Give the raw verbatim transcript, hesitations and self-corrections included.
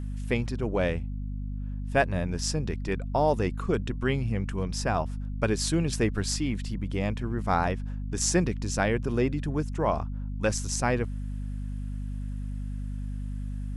fainted away. Fetnah and the syndic did all they could to bring him to himself, but as soon as they perceived he began to revive, the syndic desired the lady to withdraw, lest the sight of